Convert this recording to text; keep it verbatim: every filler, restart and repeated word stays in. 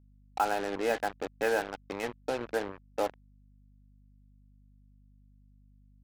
a la alegría que antecede al nacimiento del Redentor.